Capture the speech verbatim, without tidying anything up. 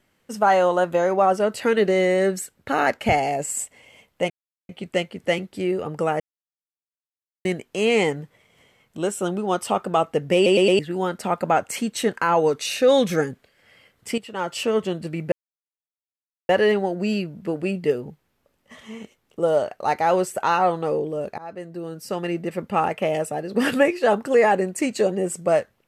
This is Viola, Very Wise Alternatives podcast. Thank you, thank you, thank you. I'm glad you're in. Listen, we want to talk about the babies. We want to talk about teaching our children, teaching our children to be better, better than what we what we do. Look, like I was, I don't know. Look, I've been doing so many different podcasts. I just want to make sure I'm clear. I didn't teach on this, but